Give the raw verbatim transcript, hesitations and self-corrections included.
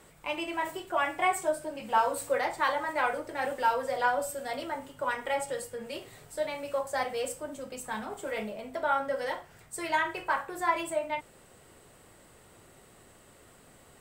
And ఇది మనకి contrast వస్తుంది బ్లౌజ్ కూడా. చాలా మంది అడుగుతున్నారు బ్లౌజ్ ఎలా వస్తుందని. మనకి కాంట్రాస్ట్ వస్తుంది. సో నేను మీకు ఒకసారి వేసుకుని చూపిస్తాను. చూడండి ఎంత బాగుందో కదా. సో ఇలాంటి పట్టు సారీస్ ఏంటంటే